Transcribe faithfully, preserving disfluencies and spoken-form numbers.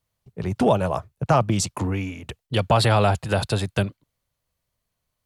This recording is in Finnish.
Eli Tuonela. Ja tää on biisi Greed. Ja Pasihan lähti tästä sitten